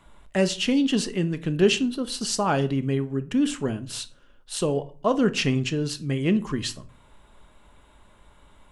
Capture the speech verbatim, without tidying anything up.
As changes in the conditions of society may reduce rents, so other changes may increase them.